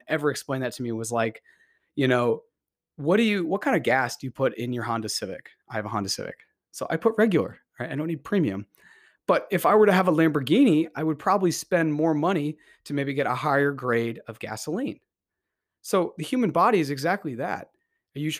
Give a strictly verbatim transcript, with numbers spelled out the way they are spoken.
ever explained that to me was like, you know, what do you, what kind of gas do you put in your Honda Civic? I have a Honda Civic. So I put regular, right? I don't need premium. But if I were to have a Lamborghini, I would probably spend more money to maybe get a higher grade of gasoline. So the human body is exactly that. Are you